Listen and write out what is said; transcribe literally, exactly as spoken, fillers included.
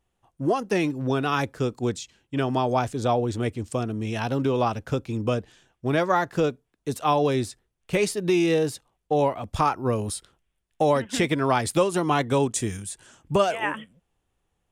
One thing when I cook, which, you know, my wife is always making fun of me. I don't do a lot of cooking, but whenever I cook, it's always quesadillas or a pot roast or chicken and rice. Those are my go-tos. But yeah.